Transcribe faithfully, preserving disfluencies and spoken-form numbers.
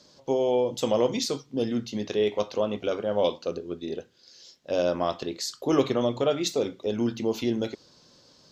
insomma, l'ho visto negli ultimi tre quattro anni per la prima volta, devo dire, eh, Matrix. Quello che non ho ancora visto è, è l'ultimo film che